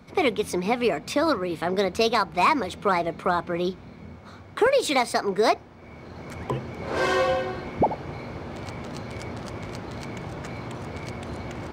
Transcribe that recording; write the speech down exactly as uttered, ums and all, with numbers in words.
Better get some heavy artillery if I'm gonna take out that much private property. Curdy should have something good.